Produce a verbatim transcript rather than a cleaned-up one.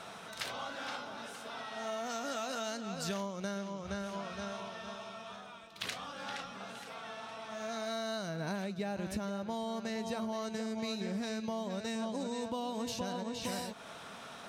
جانم اگر تمام جهان میهمان او باشد